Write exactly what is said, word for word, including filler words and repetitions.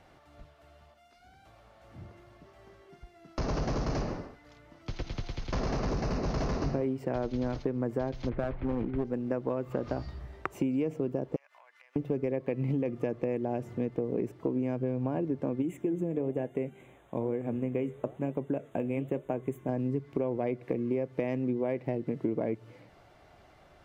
भाई साहब यहाँ पे मजाक मजाक में ये बंदा बहुत ज़्यादा सीरियस हो जाता है और डैमेज वगैरह करने लग जाता है लास्ट में, तो इसको भी यहाँ पे मैं मार देता हूँ। बीस किल्स मेरे हो जाते हैं और हमने गाइस अपना कपड़ा अगेंस्ट पाकिस्तान से पूरा वाइट कर लिया, पैन भी वाइट, हेलमेट भी वाइट।